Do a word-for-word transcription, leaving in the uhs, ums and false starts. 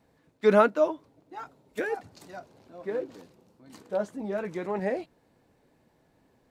Good hunt though? Yeah. Good? Yeah. yeah. No, good? Good. Dustin, you had a good one, hey?